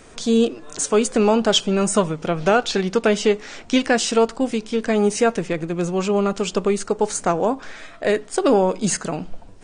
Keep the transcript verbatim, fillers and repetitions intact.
Taki swoisty montaż finansowy, prawda? Czyli tutaj się kilka środków i kilka inicjatyw jak gdyby złożyło na to, że to boisko powstało. Co było iskrą?